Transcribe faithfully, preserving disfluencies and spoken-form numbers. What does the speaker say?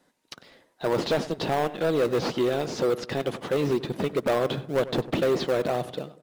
I was just in town earlier this year, so it's kind of crazy to think about what took place right after.